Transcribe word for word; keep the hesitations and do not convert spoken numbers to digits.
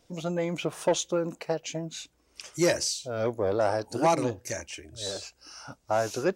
the names of Foster and Catchings? Yes. Uh, well, I had Waddell Catchings. Yes. I had written